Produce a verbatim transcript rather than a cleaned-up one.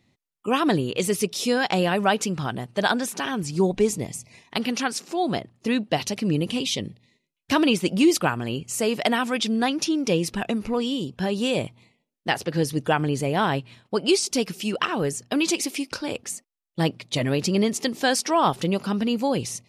Grammarly is a secure A I writing partner that understands your business and can transform it through better communication. Companies that use Grammarly save an average of nineteen days per employee per year. That's because with Grammarly's A I, what used to take a few hours only takes a few clicks, like generating an instant first draft in your company voice.